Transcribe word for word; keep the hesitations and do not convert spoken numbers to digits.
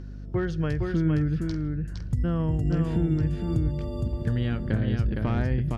Where's my Where's food? my food? No, no, my food. My food. Hear me out, guys. Me out, if, guys. I, if I